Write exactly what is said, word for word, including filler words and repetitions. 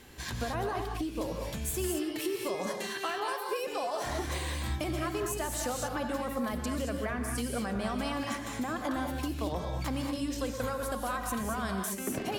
But I like people, seeing people. I love people. And having stuff show up at my door from that dude in a brown suit or my mailman, not enough people. I mean, he usually throws the box and runs. Hey,